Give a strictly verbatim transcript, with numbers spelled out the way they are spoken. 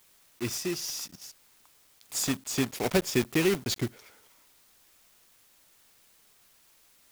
et c'est, c'est, c'est, en fait, c'est terrible parce que